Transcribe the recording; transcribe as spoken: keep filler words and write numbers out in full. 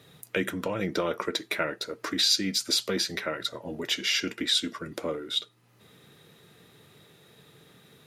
A combining diacritic character precedes the spacing character on which it should be superimposed.